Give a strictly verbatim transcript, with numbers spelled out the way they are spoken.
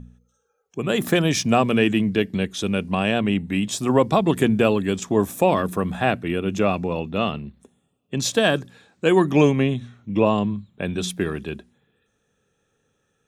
When they finished nominating Dick Nixon at Miami Beach, the Republican delegates were far from happy at a job well done. Instead, they were gloomy, glum, and dispirited.